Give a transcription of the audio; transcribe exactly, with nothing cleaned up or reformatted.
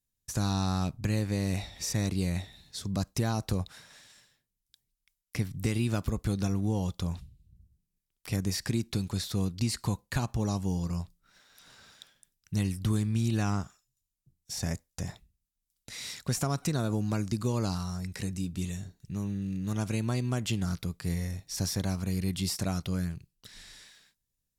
questa breve serie su Battiato che deriva proprio dal vuoto che ha descritto in questo disco capolavoro nel duemilasette. Questa mattina avevo un mal di gola incredibile, non, non avrei mai immaginato che stasera avrei registrato e